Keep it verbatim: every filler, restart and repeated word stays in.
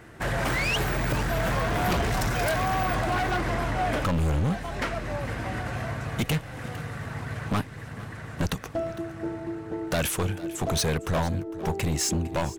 Kamu hiểu không? Ikke? Nei, nettopp. Derfor fokuserer Plan på krisen bak.